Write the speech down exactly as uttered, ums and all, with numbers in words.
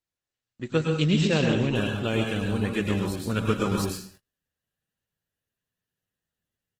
Because initially when I applied and when I get those, when I got those